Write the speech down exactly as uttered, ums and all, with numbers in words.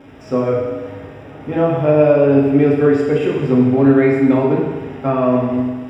So, you know, uh, for me it was very special because I'm born and raised in Melbourne. Um,